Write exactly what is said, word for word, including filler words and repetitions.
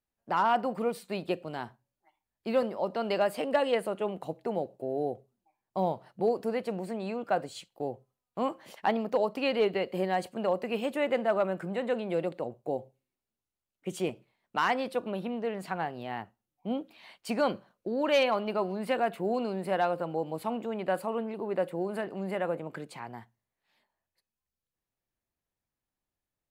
나도 그럴 수도 있겠구나. 이런 어떤 내가 생각이 해서 좀 겁도 먹고, 어, 뭐 도대체 무슨 이유일까도 싶고, 어? 아니면 또 어떻게 해야 되나 싶은데 어떻게 해줘야 된다고 하면 금전적인 여력도 없고, 그치? 많이 조금 힘든 상황이야. 응? 지금 올해 언니가 운세가 좋은 운세라고 해서 뭐, 뭐 성준이다, 서른일곱이다 좋은 운세라고 하지만 그렇지 않아.